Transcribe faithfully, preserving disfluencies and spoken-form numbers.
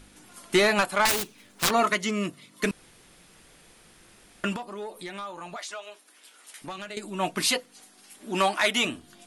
Tiang atrai flor kajing ken bok ru yang ngau orang basnong bang ada unong perset unong aiding